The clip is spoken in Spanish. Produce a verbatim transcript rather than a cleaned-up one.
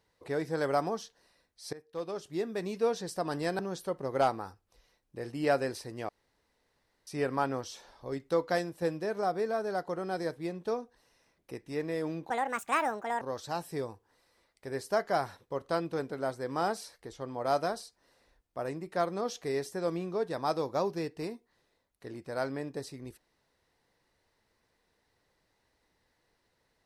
que hoy celebramos, sed todos bienvenidos esta mañana a nuestro programa del Día del Señor. Sí, hermanos, hoy toca encender la vela de la corona de Adviento, que tiene un color más claro, un color rosáceo, que destaca, por tanto, entre las demás, que son moradas, para indicarnos que este domingo, llamado Gaudete, que literalmente significa